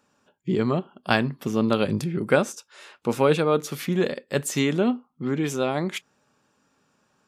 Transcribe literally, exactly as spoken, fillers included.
Wie immer, ein besonderer Interviewgast. Bevor ich aber zu viel erzähle, würde ich sagen,